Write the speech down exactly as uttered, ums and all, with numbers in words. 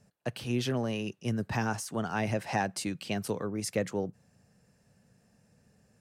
occasionally in the past when I have had to cancel or reschedule